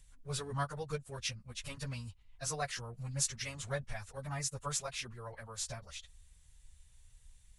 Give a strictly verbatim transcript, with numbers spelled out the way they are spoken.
was a remarkable good fortune which came to me as a lecturer when Mister James Redpath organized the first lecture bureau ever established.